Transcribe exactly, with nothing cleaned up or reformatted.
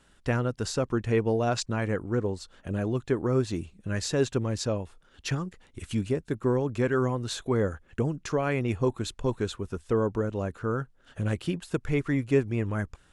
down at the supper table last night at Riddles, and I looked at Rosie, and I says to myself, Chunk, if you get the girl, get her on the square. Don't try any hocus-pocus with a thoroughbred like her. And I keeps the paper you give me in my